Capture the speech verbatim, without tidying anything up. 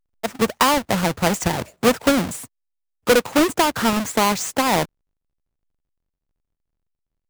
without the high price tag with Quince. Go to quince dot com slash style